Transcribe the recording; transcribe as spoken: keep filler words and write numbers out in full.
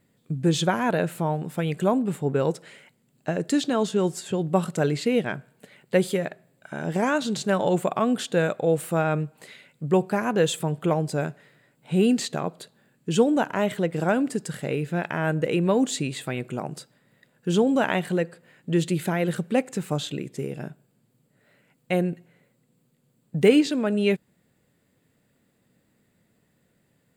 bezwaren van, van je klant bijvoorbeeld uh, te snel zult, zult bagatelliseren. Dat je uh, razendsnel over angsten of uh, blokkades van klanten heen stapt, zonder eigenlijk ruimte te geven aan de emoties van je klant. Zonder eigenlijk dus die veilige plek te faciliteren. En deze manier